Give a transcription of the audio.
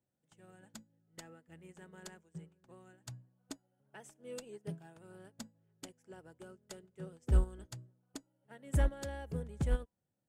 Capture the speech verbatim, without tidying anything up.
chola, dawaganiza malavu zinikola. Pass me with the Corolla, next love a girl turn to a stoner. Aniza malavu ni chonk.